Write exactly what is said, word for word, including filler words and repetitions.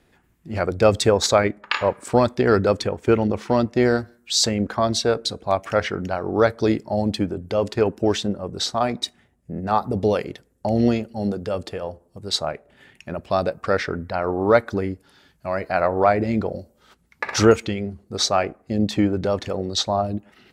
You have a dovetail sight up front there, a dovetail fit on the front there. Same concepts, apply pressure directly onto the dovetail portion of the sight, not the blade, only on the dovetail of the sight. And apply that pressure directly, all right, at a right angle, drifting the sight into the dovetail on the slide.